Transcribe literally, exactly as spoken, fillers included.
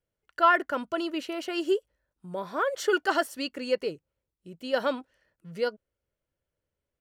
Card कम्पनीविशेषैः महान् शुल्कः स्वीक्रियते इति अहं व्यग्रः अस्मि।